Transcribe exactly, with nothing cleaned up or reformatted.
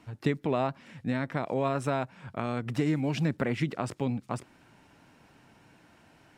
tepla, nejaká oáza, kde je možné prežiť aspoň, aspoň